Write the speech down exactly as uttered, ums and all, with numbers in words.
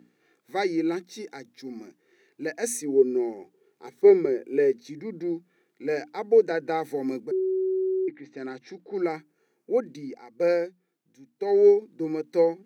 va yi la tsi adzo me le esi wònɔ aƒeme le dziɖuɖu le abodada vɔ megbe. Christian Atsuku la woɖi abe dutɔwo dometɔ